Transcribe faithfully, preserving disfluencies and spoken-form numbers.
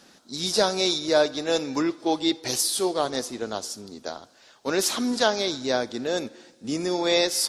이 장의 이야기는 물고기 뱃속 안에서 일어났습니다. 오늘 삼 장의 이야기는 니느웨